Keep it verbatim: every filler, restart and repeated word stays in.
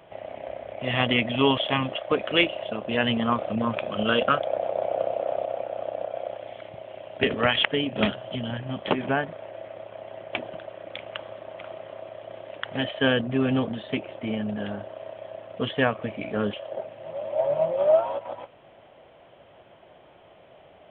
Here's how the exhaust sounds quickly, so I'll be adding an aftermarket one later. Bit raspy, but you know, not too bad. Let's uh, do a zero to sixty and uh, we'll see how quick it goes.